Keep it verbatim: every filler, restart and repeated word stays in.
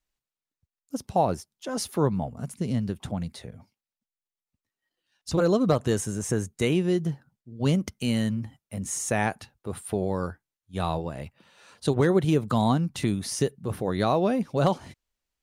Let's pause just for a moment. That's the end of twenty-two. So what I love about this is it says, David went in and sat before Yahweh. So where would he have gone to sit before Yahweh? Well,